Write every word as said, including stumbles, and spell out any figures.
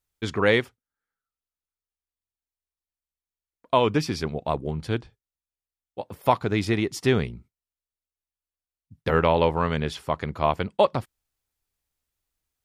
his grave. Oh, this isn't what I wanted. What the fuck are these idiots doing? Dirt all over him in his fucking coffin. What the f-